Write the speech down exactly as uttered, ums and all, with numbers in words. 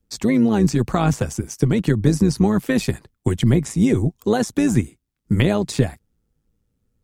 streamlines your processes to make your business more efficient, which makes you less busy. Mailcheck.